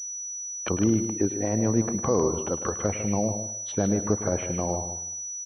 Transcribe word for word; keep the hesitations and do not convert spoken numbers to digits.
The league is annually composed of professional, semi-professional,